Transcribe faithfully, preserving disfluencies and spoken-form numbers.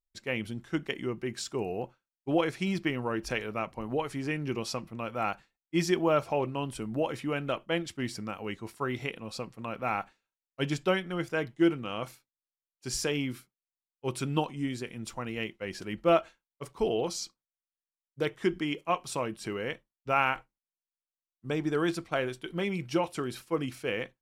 games and could get you a big score. But what if he's being rotated at that point? What if he's injured or something like that? Is it worth holding on to him? What if you end up bench boosting that week or free hitting or something like that? I just don't know if they're good enough to save or to not use it in twenty-eight, basically. But, of course, there could be upside to it that maybe there is a player that's... Maybe Jota is fully fit